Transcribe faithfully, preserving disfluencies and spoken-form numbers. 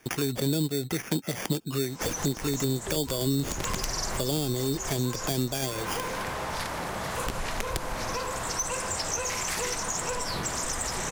includes a number of different ethnic groups, including Dogons, Fulani and Bambaras.